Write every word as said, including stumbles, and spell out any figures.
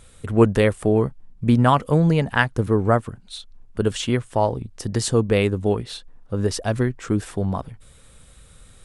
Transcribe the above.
It would, therefore, be not only an act of irreverence, but of sheer folly to disobey the voice of this ever-truthful mother.